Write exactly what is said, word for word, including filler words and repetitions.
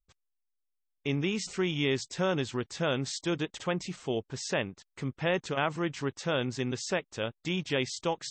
In these three years Turner's return stood at twenty-four percent, compared to average returns in the sector. D J stocks